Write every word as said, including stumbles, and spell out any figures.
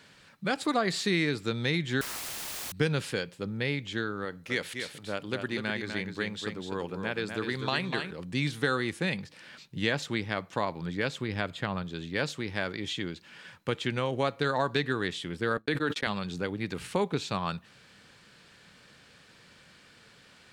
That's what I see as the major benefit, the major uh, gift, gift that Liberty, that Liberty Magazine, Magazine brings, brings to the world, to the world. and that is and that the, is reminder the reminder of these very things. Yes, we have problems. Yes, we have challenges. Yes, we have issues. But you know what? There are bigger issues. There are bigger challenges that we need to focus on